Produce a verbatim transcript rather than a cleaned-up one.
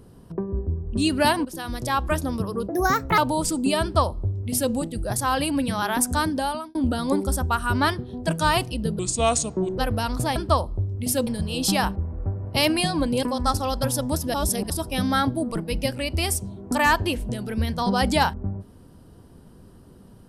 Gibran bersama Capres nomor urut dua Prabowo Subianto disebut juga saling menyelaraskan dalam membangun kesepahaman terkait ide besar seputar bangsa di seluruh Indonesia. Emil menilai kota Solo tersebut sebagai sosok yang mampu berpikir kritis, kreatif, dan bermental baja.